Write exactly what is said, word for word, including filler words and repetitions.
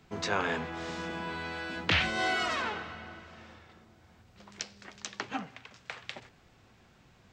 Time.